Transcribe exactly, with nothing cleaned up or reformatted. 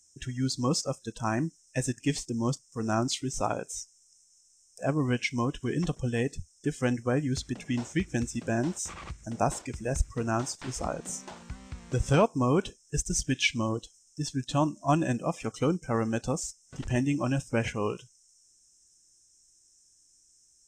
to use most of the time, as it gives the most pronounced results. Average mode will interpolate different values between frequency bands and thus give less pronounced results. The third mode is the switch mode. This will turn on and off your clone parameters depending on a threshold.